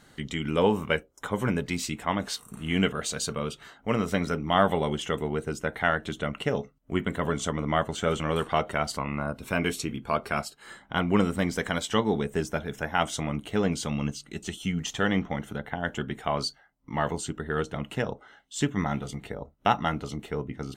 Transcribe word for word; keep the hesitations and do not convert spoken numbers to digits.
do love about covering the D C Comics universe, I suppose, one of the things that Marvel always struggle with is their characters don't kill. We've been covering some of the Marvel shows on our other podcast, on uh, Defenders T V podcast, and one of the things they kind of struggle with is that if they have someone killing someone, it's it's a huge turning point for their character because Marvel superheroes don't kill. Superman doesn't kill. Batman doesn't kill because